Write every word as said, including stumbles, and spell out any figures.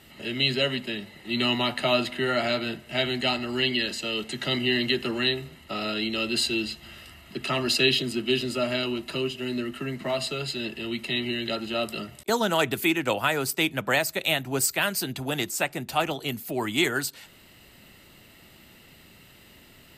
It means everything. You know, my college career, I haven't haven't gotten a ring yet. So to come here and get the ring, uh, you know, this is the conversations, the visions I had with Coach during the recruiting process, and, and we came here and got the job done. Illinois defeated Ohio State, Nebraska, and Wisconsin to win its second title in four years.